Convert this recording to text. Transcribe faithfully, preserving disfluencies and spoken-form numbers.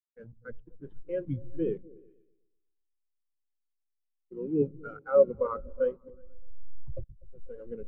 And I think this can be fixed with a little uh, out of the box thinking. I'm going to